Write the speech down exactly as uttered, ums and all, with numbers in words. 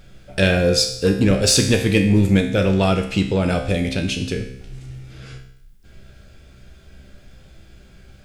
as a, you know, a significant movement that a lot of people are now paying attention to.